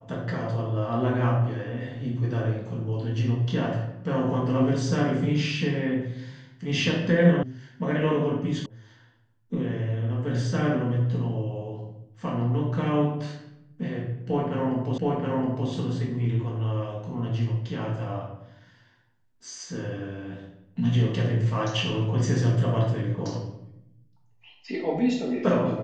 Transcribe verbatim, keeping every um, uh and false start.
attaccato alla, alla gabbia e gli puoi dare in quel modo le ginocchiate. Però quando l'avversario finisce, finisce a terra, magari loro colpiscono eh, l'avversario, lo mettono, fanno un knockout, e poi però non, pos- poi però non possono seguire con, eh, con una ginocchiata, se- una ginocchiata in faccia o in qualsiasi altra parte del corpo. Sì, ho visto che Però